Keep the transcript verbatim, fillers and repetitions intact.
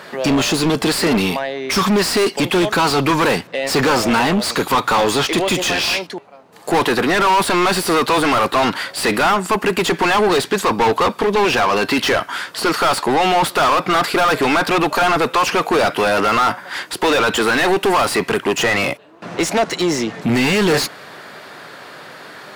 Имаше земетресение. Чухме се и той каза: добре, сега знаем с каква кауза ще тичаш. Клод е тренирал осем месеца за този маратон. Сега, въпреки че понякога изпитва болка, продължава да тича. След Хасково му остават над хиляда километра до крайната точка, която е Адана. Споделя, че за него това си е приключение. Не е лесно.